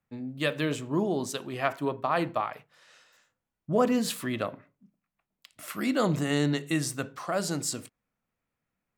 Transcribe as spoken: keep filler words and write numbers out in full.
and yet there's rules that we have to abide by. What is freedom? Freedom then is the presence of